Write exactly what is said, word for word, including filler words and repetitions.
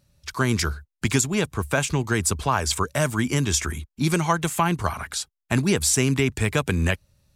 Grainger, because we have professional-grade supplies for every industry, even hard-to-find products. And we have same-day pickup and next...